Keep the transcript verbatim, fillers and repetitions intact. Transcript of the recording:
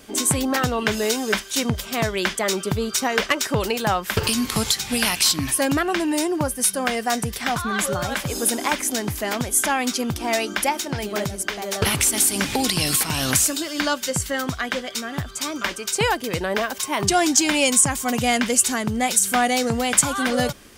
To see Man on the Moon with Jim Carrey, Danny DeVito and Courtney Love. Input Reaction. So Man on the Moon was the story of Andy Kaufman's life. It was an excellent film. It's starring Jim Carrey, definitely one of his best. Accessing audio files. Completely loved this film. I give it nine out of ten. I did too. I give it nine out of ten. Join Julie and Saffron again, this time next Friday, when we're taking a look